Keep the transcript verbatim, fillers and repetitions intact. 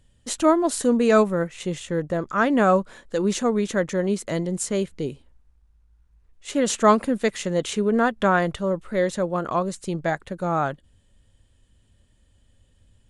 "The storm will soon be over," she assured them. "I know that we shall reach our journey's end in safety." She had a strong conviction that she would not die until her prayers had won Augustine back to God.